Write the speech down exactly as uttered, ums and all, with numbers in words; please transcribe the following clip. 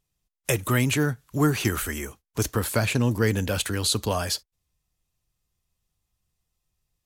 At Grainger, we're here for you with professional-grade industrial supplies.